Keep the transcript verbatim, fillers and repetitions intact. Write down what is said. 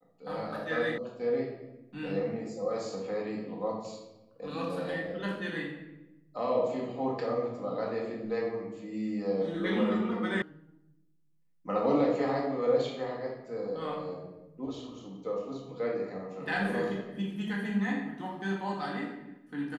آه، ثلاث اختيارية. اختيارية. امم فاهمني، سواء السفاري، الغطس. الغطس صحيح، كلها اختيارية. اه، في بحور كمان بتبقى غالية، في اللاجون، في آه، بلو اللاجون ده مارين. كله ببلاش. ما انا بقول لك في حاجات ببلاش وفي حاجات اه، آه، فلوس، وبتبقى فلوس غالية كمان، انت عارف فبيكون في اكتر. في في كافيه هناك بتروح كده تقعد عليه في الكافيه